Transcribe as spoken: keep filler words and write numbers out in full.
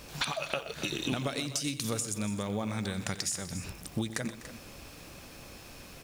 Number eighty-eight verses number one hundred thirty-seven. We can